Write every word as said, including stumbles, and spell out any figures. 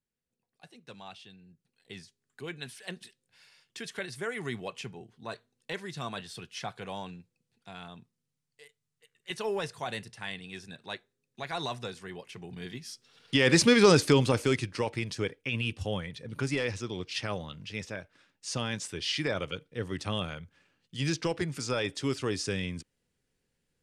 I think The Martian is good, and, and to its credit, it's very rewatchable. Like, every time I just sort of chuck it on, um, it, it's always quite entertaining, isn't it? Like, like I love those rewatchable movies. Yeah, this movie's one of those films I feel you could drop into at any point, and because he has a little challenge, he has to science the shit out of it every time. You can just drop in for, say, two or three scenes,